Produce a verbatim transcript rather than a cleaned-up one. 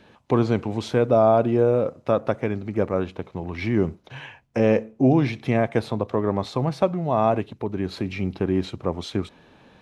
Por exemplo, você é da área, tá, tá querendo migrar para a área de tecnologia. É, hoje tem a questão da programação, mas sabe uma área que poderia ser de interesse para você?